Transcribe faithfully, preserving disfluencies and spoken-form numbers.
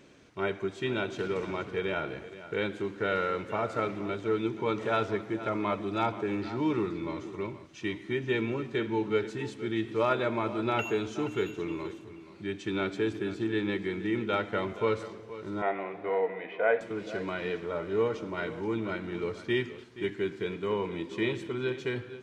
mai puțin a celor materiale, pentru că în fața lui Dumnezeu nu contează cât am adunat în jurul nostru, ci cât de multe bogății spirituale am adunat în sufletul nostru. Deci în aceste zile ne gândim dacă am fost în anul două mii șaisprezece mai evlavioși, mai buni, mai milostivi decât în două mii cincisprezece,